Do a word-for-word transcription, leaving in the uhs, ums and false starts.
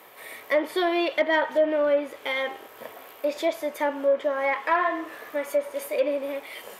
I'm sorry about the noise, um, it's just a tumble dryer and my sister's sitting in here.